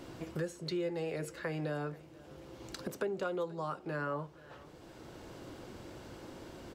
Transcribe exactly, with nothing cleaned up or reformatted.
This D N A is kind of, it's been done a lot now.